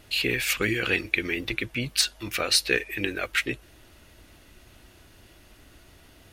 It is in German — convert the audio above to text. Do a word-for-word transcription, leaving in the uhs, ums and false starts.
früheren Gemeindegebiets umfasste einen Abschnitt